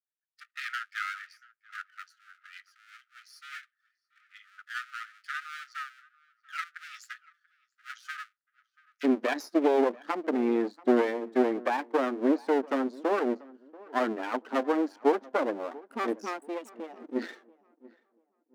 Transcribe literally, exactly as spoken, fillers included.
energize our customer base. We see it in the number of journalism companies that are sort of investigative companies doing doing background research on stories are now covering sports betting. Coffee, E S P N.